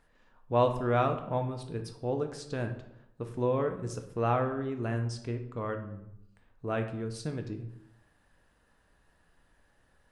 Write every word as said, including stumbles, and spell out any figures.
while throughout almost its whole extent the floor is a flowery landscape garden, like Yosemite.